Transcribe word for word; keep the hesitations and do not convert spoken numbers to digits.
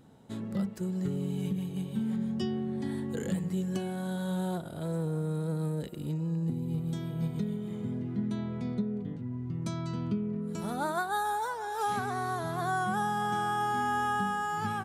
Patuli rendilah ini.